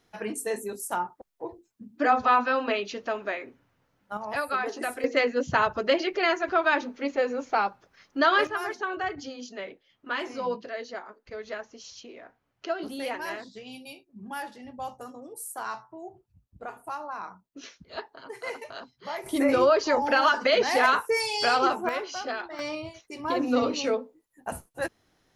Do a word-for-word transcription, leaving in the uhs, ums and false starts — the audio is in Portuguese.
Princesa e o Sapo. Provavelmente também. Nossa, eu gosto da Princesa e o Sapo. Desde criança que eu gosto de Princesa e o Sapo. Não essa imagina... versão da Disney, mas Sim. outra já, que eu já assistia. Que eu Você lia, imagine, né? Imagine botando um sapo pra falar. Vai que nojo, como, pra ela beijar. Né? Sim, pra ela beijar. Imagine. Que nojo. As